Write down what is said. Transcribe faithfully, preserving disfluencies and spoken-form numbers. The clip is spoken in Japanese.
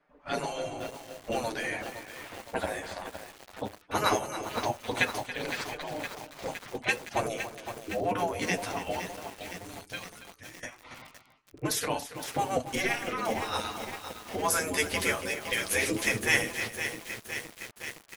あのー、もので、なんかね、穴を、穴をポケットって言うんですけど、ポケットにボールを入れたら、ボールを入れたのではなくて、むしろ、その入れるのは当然できるよねっていう前提で、